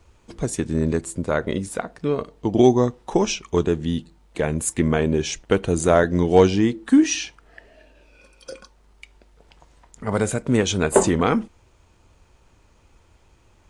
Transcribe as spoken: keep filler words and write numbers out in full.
passiert in den letzten Tagen. Ich sag nur Roger Kosch oder wie ganz gemeine Spötter sagen, Roger Küsch. Aber das hatten wir ja schon als Thema.